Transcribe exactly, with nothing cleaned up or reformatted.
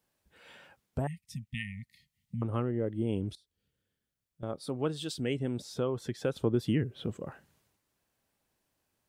back-to-back hundred-yard games. Uh, so what has just made him so successful this year so far?